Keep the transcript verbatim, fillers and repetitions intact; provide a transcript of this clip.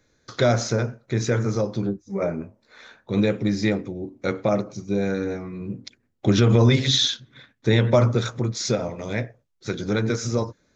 de caça, que em certas alturas do ano, quando é, por exemplo, a parte da. Com os javalis, tem a parte da reprodução, não é? Ou seja, durante essas alturas.